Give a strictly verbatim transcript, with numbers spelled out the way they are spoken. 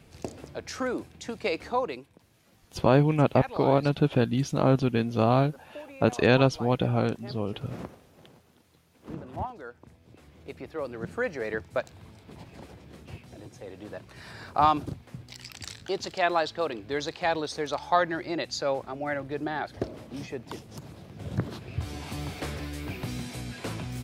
zweihundert Abgeordnete verließen also den Saal, als er das Wort erhalten sollte. Um, it's a catalyzed coating. There's a catalyst, there's a hardener in it, so I'm wearing a good mask. You should too.